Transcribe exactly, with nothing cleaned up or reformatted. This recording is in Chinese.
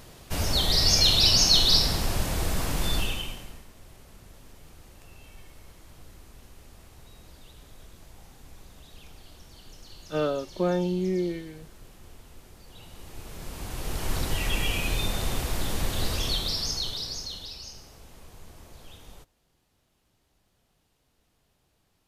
呃，关于